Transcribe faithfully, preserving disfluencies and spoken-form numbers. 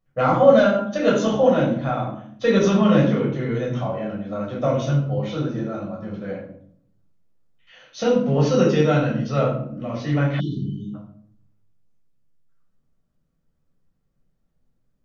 然后呢，这个之后呢，你看啊，这个之后呢，就就有点讨厌了，你知道吗？就到了升博士的阶段了嘛，对不对？升博士的阶段呢，你知道老师一般看什么吗？